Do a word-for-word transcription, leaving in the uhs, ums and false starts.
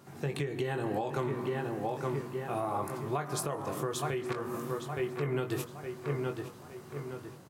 Thank you again and welcome again and welcome. Um, I'd like to start with the first paper, first paper, Hypnodif, Hypnodif, Hypnodif.